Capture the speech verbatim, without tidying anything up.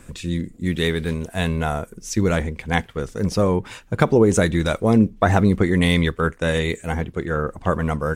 to you, you David, and, and uh, see what I can connect with. And so a couple of ways I do that. One, by having you put your name, your birthday, and I had you put your apartment number.